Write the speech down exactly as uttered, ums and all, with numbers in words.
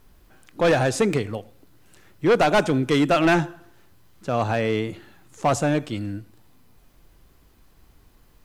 嗰日係星期六。如果大家仲記得呢，就係發生一件